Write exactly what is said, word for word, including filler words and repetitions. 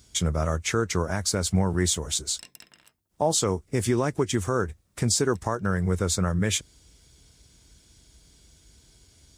about our church or access more resources. Also, if you like what you've heard, consider partnering with us in our mission.